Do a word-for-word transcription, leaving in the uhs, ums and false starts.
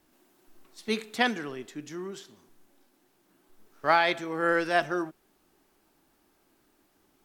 Speak tenderly to Jerusalem. Cry to her that her